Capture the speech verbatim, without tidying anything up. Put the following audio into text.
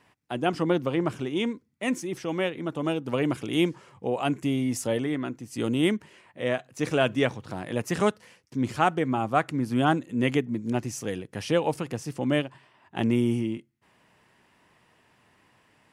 אדם שאומר דברים מחליאים, אין סעיף שאומר, אם אתה אומר דברים מחליאים, או אנטי-ישראלים, אנטי-ציוניים, צריך להדיח אותך, אלא צריך להיות תמיכה במאבק מזוין נגד מדינת ישראל. כאשר עופר כסיף אומר, אני...